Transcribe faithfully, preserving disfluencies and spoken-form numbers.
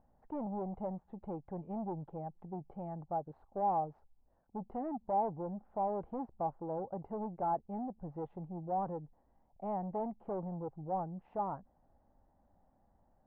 skin he intends to take to an Indian camp to be tanned by the squaws. Lieutenant Baldwin followed his buffalo until he got in the position he wanted, and then killed him with one shot.